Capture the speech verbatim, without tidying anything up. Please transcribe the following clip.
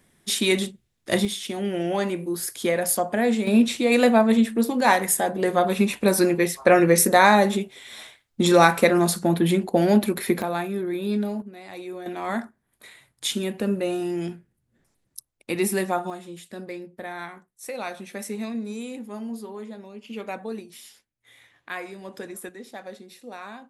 Tinha de, a gente tinha um ônibus que era só pra gente, e aí levava a gente pros lugares, sabe? Levava a gente para univers, para a universidade, de lá que era o nosso ponto de encontro, que fica lá em Reno, né? A U N R. Tinha também. Eles levavam a gente também pra, sei lá, a gente vai se reunir, vamos hoje à noite jogar boliche. Aí o motorista deixava a gente lá